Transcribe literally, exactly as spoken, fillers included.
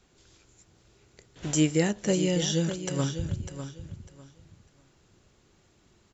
девятая жертва